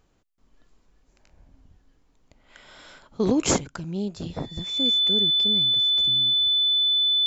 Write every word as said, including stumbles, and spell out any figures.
лучшие комедии за всю историю киноиндустрии